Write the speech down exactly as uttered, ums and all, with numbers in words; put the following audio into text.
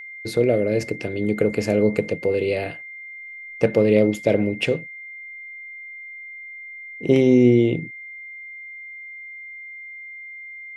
Eso la verdad es que también yo creo que es algo que te podría, te podría gustar mucho. Y